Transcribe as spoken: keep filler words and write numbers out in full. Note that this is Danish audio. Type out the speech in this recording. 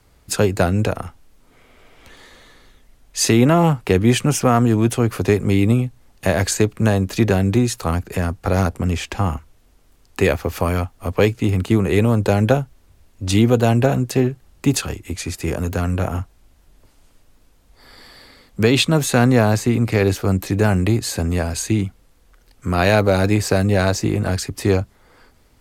tre dandaer. Senere gav Vishnuswami udtryk for den mening, at accepten af en tridandi-strakt er Paratmanishtha. Derfor føjer oprigtige hengivne endnu en danda, Jiva-dandaen, til de tre eksisterende dandaer. Vaishnav Sanyasien kaldes for en tridandi sanyasi. Mayavadi sanyasien accepterer